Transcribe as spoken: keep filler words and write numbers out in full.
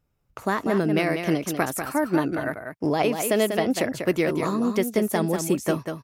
Platinum, Platinum American, American Express, Express card, card member. Life's an adventure, adventure with your long-distance long Amorcito.